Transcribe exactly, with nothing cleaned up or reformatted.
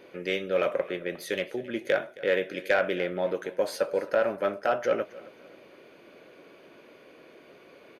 rendendo la propria invenzione pubblica e replicabile in modo che possa portare un vantaggio alla